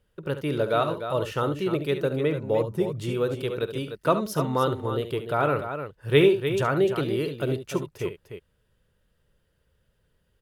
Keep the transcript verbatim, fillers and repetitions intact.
के प्रति लगाव और शांति निकेतन में बौद्धिक जीवन के प्रति कम सम्मान होने के कारण रे जाने के लिए अनिच्छुक थे।